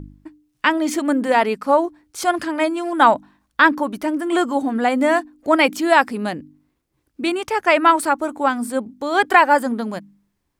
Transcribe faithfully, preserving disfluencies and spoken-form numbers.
आंनि सोमोन्दोआरिखौ थिसनखांनायनि उनाव आंखौ बिथांजों लोगो हमलायनो गनायथि होआखैमोन, बेनि थाखाय मावसाफोरखौ आं जोबोद रागा जोंदोंमोन।